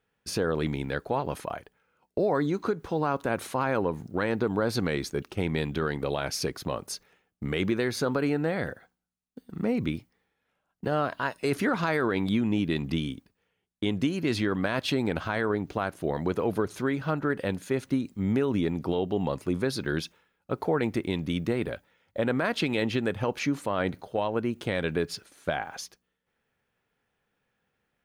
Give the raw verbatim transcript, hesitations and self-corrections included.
necessarily mean they're qualified. Or you could pull out that file of random resumes that came in during the last six months. Maybe there's somebody in there. Maybe. Now, I, if you're hiring, you need Indeed. Indeed is your matching and hiring platform with over three hundred fifty million global monthly visitors, according to Indeed data, and a matching engine that helps you find quality candidates fast.